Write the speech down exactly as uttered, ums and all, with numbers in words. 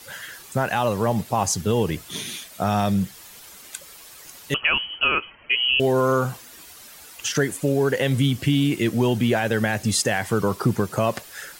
it's not out of the realm of possibility. Um, for straightforward M V P, it will be either Matthew Stafford or Cooper Kupp.